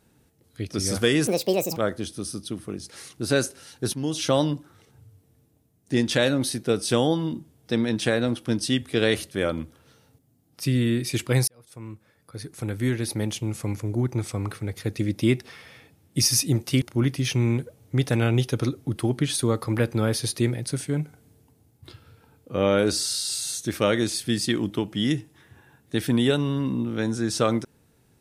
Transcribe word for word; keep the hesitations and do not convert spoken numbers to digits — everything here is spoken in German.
Richtig, dass ja. das Wesen das praktisch, dass der Zufall ist. Das heißt, es muss schon die Entscheidungssituation dem Entscheidungsprinzip gerecht werden. Sie, Sie sprechen sehr oft vom, quasi von der Würde des Menschen, vom, vom Guten, vom, von der Kreativität. Ist es im politischen Miteinander nicht ein bisschen utopisch, so ein komplett neues System einzuführen? Äh, es, die Frage ist, wie Sie Utopie definieren, wenn Sie sagen,